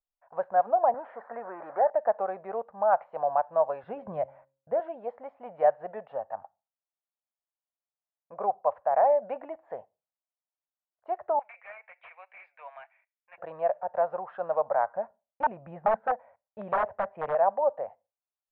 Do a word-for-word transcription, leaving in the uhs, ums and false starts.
В основном они счастливые ребята, которые берут максимум от новой жизни, даже если следят за бюджетом. Группа вторая – беглецы. Те, кто убегает от чего-то из дома, например, от разрушенного брака или бизнеса, или от потери работы.